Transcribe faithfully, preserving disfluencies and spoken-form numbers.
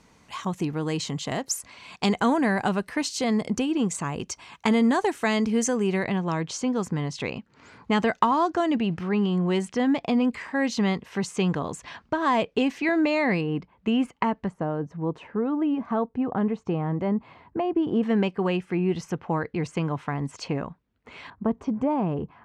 healthy relationships, an owner of a Christian dating site, and another friend who's a leader in a large singles ministry. Now, they're all going to be bringing wisdom and encouragement for singles. But if you're married, these episodes will truly help you understand and maybe even make a way for you to support your single friends too. But today,